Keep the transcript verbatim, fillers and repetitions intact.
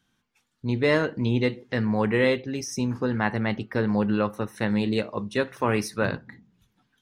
Newell needed a moderately simple mathematical model of a familiar object for his work.